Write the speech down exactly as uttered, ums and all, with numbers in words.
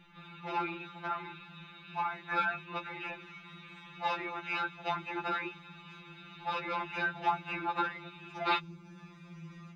Audio check, one, two, three.